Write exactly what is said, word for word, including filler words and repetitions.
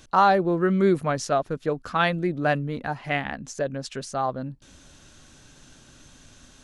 "I will remove myself if you'll kindly lend me a hand," said Mistress Salvin.